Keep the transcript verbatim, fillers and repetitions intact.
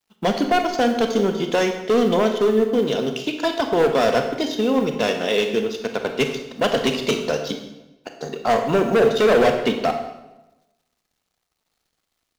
松原さんたちの時代っていうのはそういうふうにあの切り替えた方が楽ですよみたいな営業の仕方ができまだできていた時あったり、あもうもうそれは終わっていた。